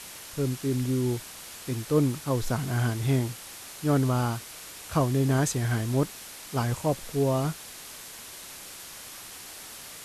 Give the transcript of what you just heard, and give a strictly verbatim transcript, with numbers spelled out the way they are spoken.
เพิ่มเติมอยู่เป็นต้นข้าวสารอาหารแห้งย้อนว่าข้าวในนาเสียหายหมดหลายครอบครัว